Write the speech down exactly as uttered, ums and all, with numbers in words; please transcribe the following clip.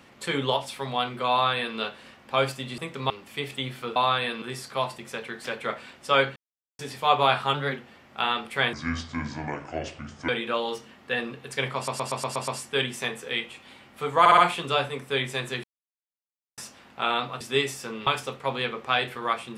two lots from one guy, and the postage, you think the money fifty for the buy and this cost, etc, et cetera. So if I buy one hundred um, transistors and they cost me thirty dollars, then it's going to cost, cost, cost, cost, cost thirty cents each. For Russians, I think thirty cents each. Um, this, and most I've probably ever paid for Russians